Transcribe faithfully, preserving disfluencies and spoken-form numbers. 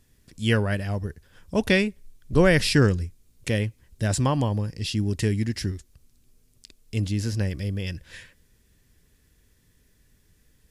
Yeah, right, Albert. Okay, go ask Shirley. Okay, that's my mama, and she will tell you the truth. In Jesus' name, amen.